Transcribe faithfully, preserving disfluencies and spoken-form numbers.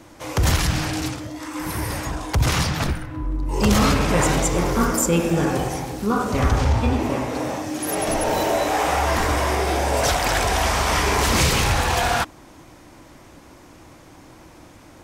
Demonic presence in unsafe levels. Lockdown in effect.